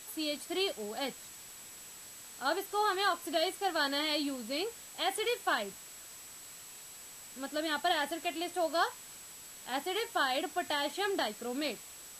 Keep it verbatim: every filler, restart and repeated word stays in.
C H three O H. अब इसको हमें ऑक्सीडाइज करवाना है यूजिंग एसिडिफाइड, मतलब यहाँ पर एसिड कैटलिस्ट होगा एसिडिफाइड पोटेशियम डाइक्रोमेट।